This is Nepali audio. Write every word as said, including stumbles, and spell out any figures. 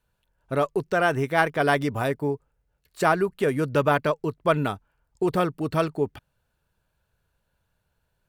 र उत्तराधिकारका लागि भएको चालुक्य युद्धबाट उत्पन्न उथलपुथलको